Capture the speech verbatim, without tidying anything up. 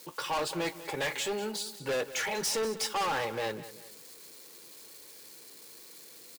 cosmic connections that transcend time and